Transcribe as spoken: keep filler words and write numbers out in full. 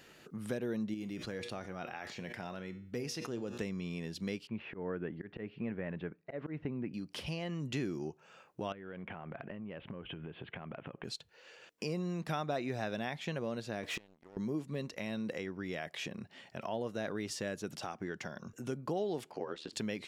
veteran D and D players talking about action economy. Basically what they mean is making sure that you're taking advantage of everything that you can do while you're in combat. And yes, most of this is combat focused. In combat, you have an action, a bonus action, your movement, and a reaction. And all of that resets at the top of your turn. The goal, of course, is to make